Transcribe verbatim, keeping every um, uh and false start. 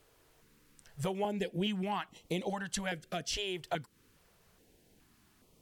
the one that we want in order to have achieved a